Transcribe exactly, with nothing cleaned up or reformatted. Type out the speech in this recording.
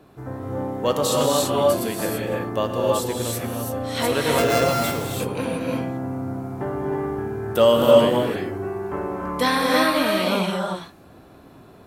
私の案に続いて罵倒してください。それではやりましょう。黙れよ。